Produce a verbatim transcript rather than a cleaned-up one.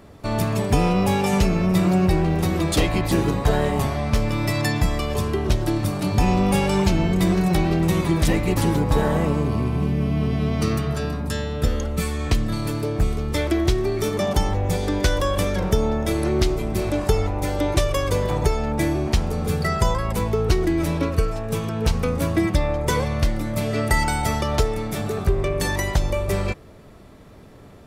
Mm-hmm. Take it to the bank. Mm-hmm. You can take it to the bank.